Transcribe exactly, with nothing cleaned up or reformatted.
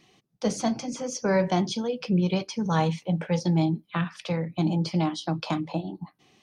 The sentences were eventually commuted to life imprisonment after an international campaign.